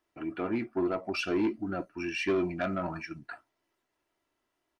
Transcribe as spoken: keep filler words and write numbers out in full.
territori podrà posseir una posició dominant en la Junta.